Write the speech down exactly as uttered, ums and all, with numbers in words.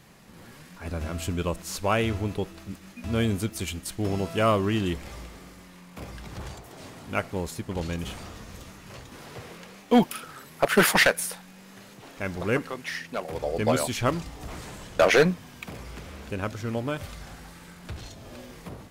Alter, wir haben schon wieder zweihundertneunundsiebzig und zweihundert. Ja, really. Merkt man, das sieht man doch mehr nicht. Uh, hab ich mich verschätzt. Kein Problem. Den müsste ich haben. Sehr schön. Den habe ich schon noch mal.